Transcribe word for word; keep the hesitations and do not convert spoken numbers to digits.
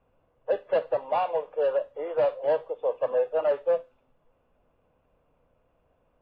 cid kasta maamulkeeda iyada hoos kasoo samaysanayso